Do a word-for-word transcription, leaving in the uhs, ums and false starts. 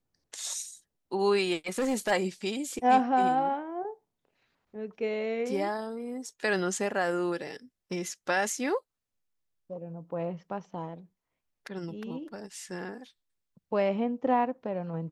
Uy, eso sí está difícil. Ajá, ok. Llaves, pero no cerradura. Espacio, Pero no puedes pasar. pero no puedo Y pasar. puedes entrar, pero no